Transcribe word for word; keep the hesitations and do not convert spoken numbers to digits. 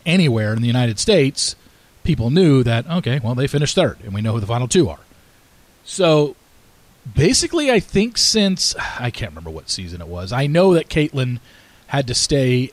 anywhere in the United States, people knew that, okay, well, they finished third, and we know who the final two are. So basically, I think since, I can't remember what season it was, I know that Caitlin had to stay